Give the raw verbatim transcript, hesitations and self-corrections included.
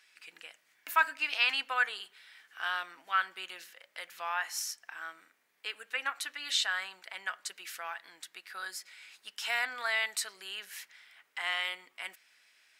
you can get. If I could give anybody um, one bit of advice, um, it would be not to be ashamed and not to be frightened, because you can learn to live and and